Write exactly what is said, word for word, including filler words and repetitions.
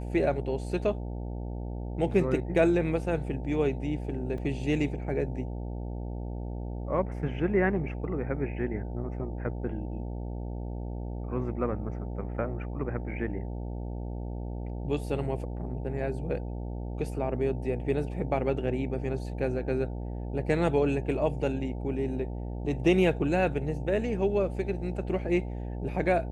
فئة متوسطة ممكن الواي دي. تتكلم مثلا في البي واي دي، في ال... في الجيلي، في الحاجات دي. اه بس الجيلي يعني مش كله بيحب الجيلي، يعني انا مثلا بحب ال- الرز بلبن مثلا، طب فعلا مش كله بيحب الجيلي يعني. بص انا موافق عامة، هي اذواق. قصة العربيات دي يعني في ناس بتحب عربيات غريبة، في ناس كذا كذا، لكن انا بقول لك الافضل ليك ولل... للدنيا كلها بالنسبة لي هو فكرة ان انت تروح ايه لحاجة